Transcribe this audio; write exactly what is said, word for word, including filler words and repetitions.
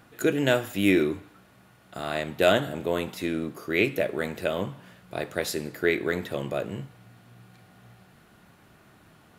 good enough view. I am done. I'm going to create that ringtone by pressing the Create Ringtone button.